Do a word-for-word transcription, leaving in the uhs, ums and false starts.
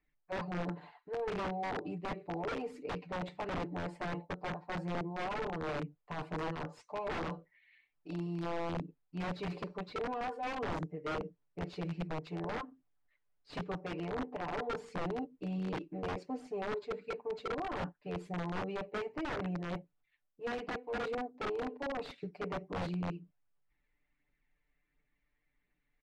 Aham. Não, e, eu, e depois, é que eu te falei, nessa época eu tava fazendo aula, né? Tava fazendo autoescola, e, e eu tive que continuar as aulas, entendeu? Eu tive que continuar. Tipo, eu peguei um trauma, assim, e mesmo assim eu tive que continuar, porque senão eu ia perder ali, né? E aí depois de um tempo, acho que o que depois de